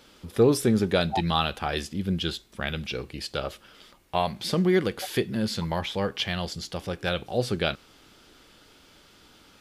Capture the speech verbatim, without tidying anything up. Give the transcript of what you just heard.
Those things have gotten demonetized, even just random jokey stuff. Um, some weird like fitness and martial art channels and stuff like that have also gotten